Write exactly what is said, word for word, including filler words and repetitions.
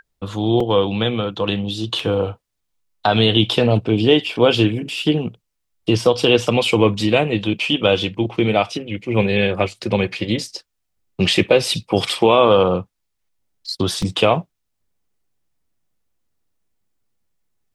Bravoure, euh, ou même dans les musiques euh, américaines un peu vieilles, tu vois, j'ai vu le film qui est sorti récemment sur Bob Dylan et depuis, bah, j'ai beaucoup aimé l'artiste, du coup, j'en ai rajouté dans mes playlists. Donc, je sais pas si pour toi, euh, c'est aussi le cas.